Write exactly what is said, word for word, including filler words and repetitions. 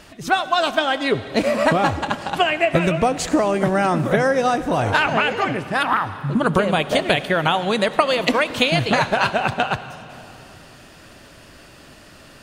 Smell what? I smell like you. Wow. Like that, and the bugs crawling around, very lifelike. Oh my goodness! I'm going to bring my kid back here on Halloween. They probably have great candy.